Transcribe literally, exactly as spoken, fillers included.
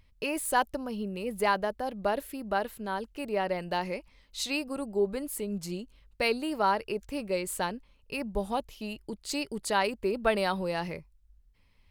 ਇਹ ਸੱਤ ਮਹੀਨੇ ਜ਼ਿਆਦਾਤਰ ਬਰਫ਼ ਈ ਬਰਫ਼ ਨਾਲ ਘਿਰਿਆ ਰਹਿੰਦਾ ਹੈ। ਸ਼੍ਰੀ ਗੁਰੂ ਗੋਬਿੰਦ ਸਿੰਘ ਜੀ ਪਹਿਲੀ ਵਾਰ ਇੱਥੇ ਗਏ ਸਨ, ਇਹ ਬਹੁਤ ਹੀ ਉੱਚੀ ਉਚਾਈ 'ਤੇ ਬਣਿਆ ਹੋਇਆ ਹੈ।